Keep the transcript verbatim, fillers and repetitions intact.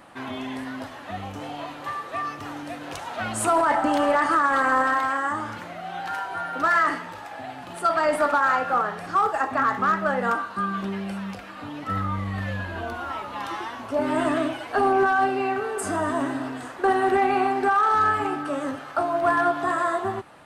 สวัสดีนะคะมาสบายสบายก่อนเข้ากับอากาศมากเลยเนาะเก็บเอารอยยิ้มเธอมาเรียงร้อยเก็บเอาแววตา